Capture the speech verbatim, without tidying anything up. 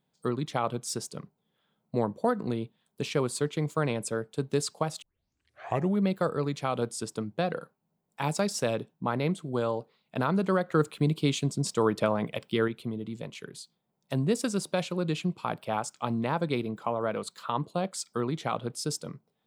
early childhood system. More importantly, the show is searching for an answer to this question. How do we make our early childhood system better? As I said, my name's Will, and I'm the Director of Communications and Storytelling at Gary Community Ventures. And this is a special edition podcast on navigating Colorado's complex early childhood system.